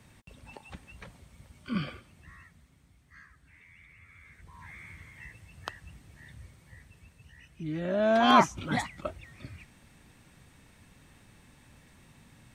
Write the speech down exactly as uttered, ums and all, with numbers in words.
Yes, nice.